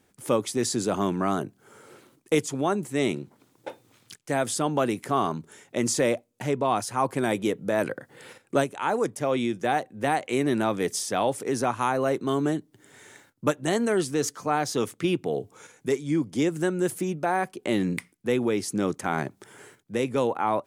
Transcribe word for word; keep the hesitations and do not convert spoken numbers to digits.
folks, this is a home run. It's one thing to have somebody come and say, hey, boss, how can I get better? Like, I would tell you that that in and of itself is a highlight moment. But then there's this class of people that you give them the feedback and they waste no time. They go out